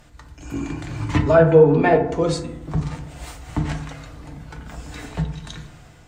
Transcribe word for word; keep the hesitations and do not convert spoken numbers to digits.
Life over Mac pussy.